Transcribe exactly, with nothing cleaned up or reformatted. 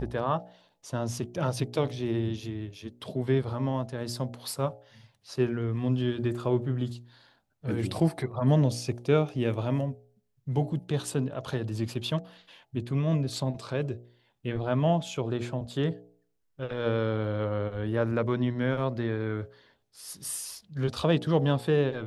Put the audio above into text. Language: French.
cetera. C'est un secteur, un secteur que j'ai j'ai- j'ai trouvé vraiment intéressant pour ça. C'est le monde du- des travaux publics. Euh, je Mhm. trouve que vraiment dans ce secteur, il y a vraiment beaucoup de personnes. Après, il y a des exceptions, mais tout le monde s'entraide. Et vraiment, sur les chantiers, euh, il y a de la bonne humeur. Des, euh, c- c- le travail est toujours bien fait